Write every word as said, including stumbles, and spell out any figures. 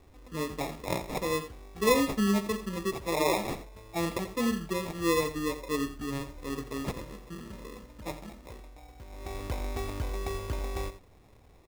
make that back. So very simple to this class, and I think this will be a great year for the